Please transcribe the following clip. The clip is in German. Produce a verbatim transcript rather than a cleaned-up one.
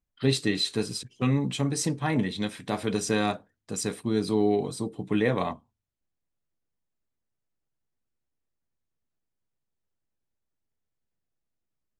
Richtig, das ist schon, schon ein bisschen peinlich, ne, für- dafür, dass er, dass er früher so, so populär war.